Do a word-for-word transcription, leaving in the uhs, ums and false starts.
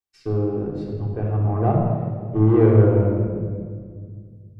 ce ce tempérament-là et heu